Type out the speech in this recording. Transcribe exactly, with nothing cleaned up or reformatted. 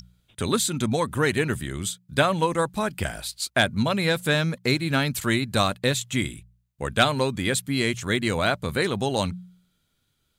To listen to more great interviews, download our podcasts at money f m eight nine three dot s g or download the S B H radio app available on